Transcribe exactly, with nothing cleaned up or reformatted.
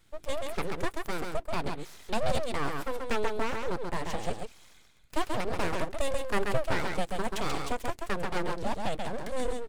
hạnh phúc và phúc hạnh đánh lãnh đạo không tăng quá một tờ giấy. Các lãnh đạo công ty còn vất vả việc hỗ trợ cho các cộng đồng dễ bị tổn thương.